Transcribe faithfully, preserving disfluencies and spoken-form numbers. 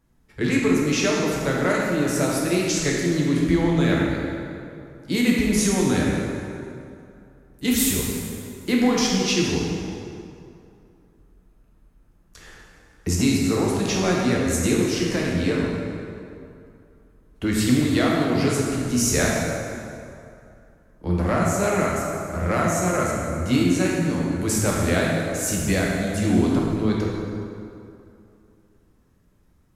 Либо размещал бы фотографии со встреч с какими-нибудь пионерами или пенсионерами. И все. И больше ничего. Здесь взрослый человек, сделавший карьеру. То есть ему явно уже за пятьдесят. Он раз за раз, раз за раз, день за днем выставляет себя идиотом. Но это